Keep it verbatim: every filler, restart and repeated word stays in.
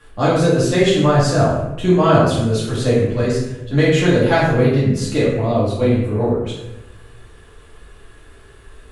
I was at the station myself, two miles from this forsaken place, to make sure that Hathaway didn't skip while I was waiting for orders.